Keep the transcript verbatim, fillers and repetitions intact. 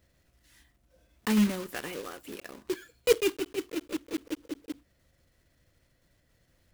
I know that I love you.